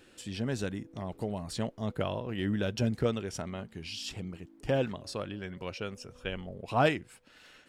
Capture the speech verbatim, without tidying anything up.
Je suis jamais allé en convention encore. Il y a eu la Gen Con récemment que j'aimerais tellement ça aller l'année prochaine. Ce serait mon rêve.